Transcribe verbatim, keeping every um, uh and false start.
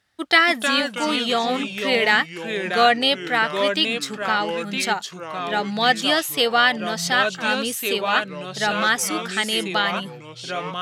एउटा जीवको यौन क्रीडा गर्ने प्राकृतिक झुकाउ हुन्छ र मद्य सेवा नसा आमिष सेवा र मासु खाने बानी हो।